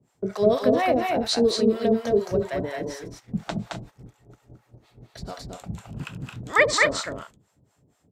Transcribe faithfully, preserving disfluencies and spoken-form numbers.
Glow, because I have absolutely no clue what that is. Stop, stop. Restaurant.